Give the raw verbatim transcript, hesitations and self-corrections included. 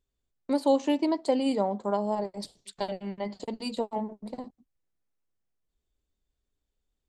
मैं सोच रही थी मैं चली जाऊं, थोड़ा सा रेस्ट करने चली जाऊं क्या।